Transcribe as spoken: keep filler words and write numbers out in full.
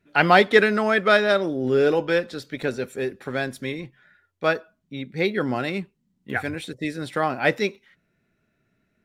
I might get annoyed by that a little bit just because if it prevents me, but you paid your money, you yeah. finished the season strong. I think